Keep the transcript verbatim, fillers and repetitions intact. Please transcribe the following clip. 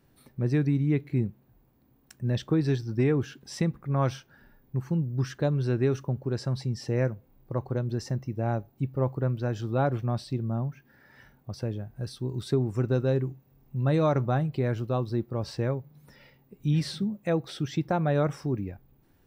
Mas eu diria que nas coisas de Deus, sempre que nós, no fundo, buscamos a Deus com coração sincero, procuramos a santidade e procuramos ajudar os nossos irmãos, ou seja, a sua, o seu verdadeiro maior bem, que é ajudá-los a ir para o céu, isso é o que suscita a maior fúria.